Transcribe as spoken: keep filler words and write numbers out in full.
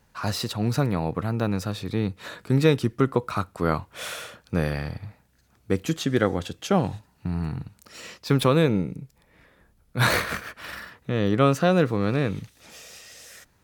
다시 정상 영업을 한다는 사실이 굉장히 기쁠 것 같고요. 네, 맥주집이라고 하셨죠? 음, 지금 저는 네, 이런 사연을 보면은